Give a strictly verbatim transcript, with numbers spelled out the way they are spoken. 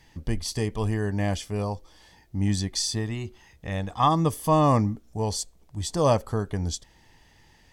big staple here in Nashville, Music City. And on the phone, well, we still have Kirk in the studio.